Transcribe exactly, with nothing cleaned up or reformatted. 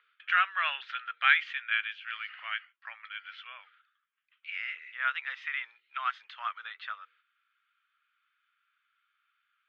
The drum rolls and the bass in that is really quite prominent as well. Yeah, yeah, I think they sit in nice and tight with each other.